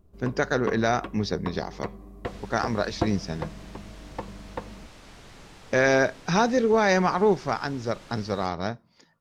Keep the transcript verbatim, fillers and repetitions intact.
فانتقلوا إلى موسى بن جعفر وكان عمره عشرين سنة. آه هذه الرواية معروفة عن زر عن زرارة